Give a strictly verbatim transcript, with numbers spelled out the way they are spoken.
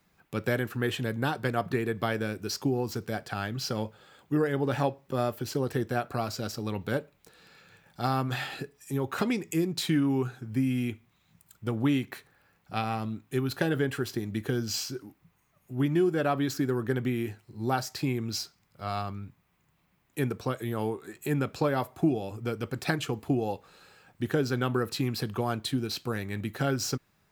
but that information had not been updated by the, the schools at that time. So we were able to help uh, facilitate that process a little bit. Um, you know, coming into the the week, um, it was kind of interesting because we knew that obviously there were going to be less teams um, in the play, you know, in the playoff pool, the the potential pool, because a number of teams had gone to the spring, and because some